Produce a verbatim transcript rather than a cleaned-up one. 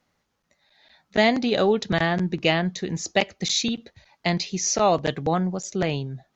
Then the old man began to inspect the sheep, and he saw that one was lame.